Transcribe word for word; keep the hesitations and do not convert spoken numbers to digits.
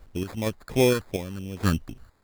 It was marked chloroform and was empty.